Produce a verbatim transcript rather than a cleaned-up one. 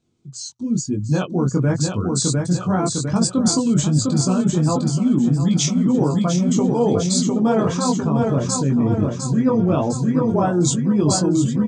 Exclusive network of experts to craft custom solutions designed to help you reach your financial goals, no matter how complex they may be. Real wealth requires real solutions.